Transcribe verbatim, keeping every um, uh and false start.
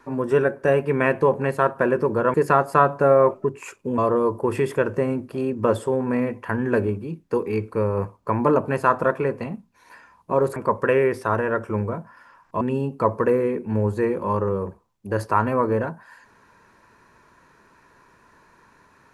मुझे लगता है कि मैं तो अपने साथ पहले तो गर्म के साथ साथ अ, कुछ और कोशिश करते हैं कि बसों में ठंड लगेगी तो एक अ, कंबल अपने साथ रख लेते हैं। और उसमें कपड़े सारे रख लूँगा। अपनी कपड़े, मोजे और दस्ताने वगैरह।